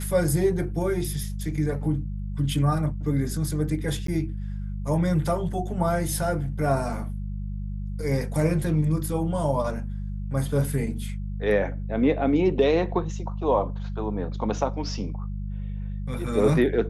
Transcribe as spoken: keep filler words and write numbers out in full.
fazer depois, se você quiser continuar na progressão, você vai ter que, acho que, aumentar um pouco mais, sabe? Para é, quarenta minutos a uma hora mais para frente. É, a minha, a minha ideia é correr cinco quilômetros, pelo menos. Começar com cinco. Uhum. Então, eu, tenho, eu,